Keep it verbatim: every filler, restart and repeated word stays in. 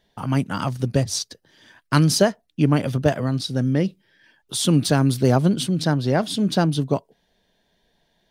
I might not have the best answer. You might have a better answer than me. Sometimes they haven't. Sometimes they have. Sometimes they've got